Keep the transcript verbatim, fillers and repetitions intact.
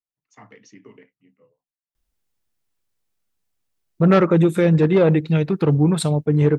sampai di situ deh gitu. Benar Kak Juven, jadi adiknya itu terbunuh sama penyihir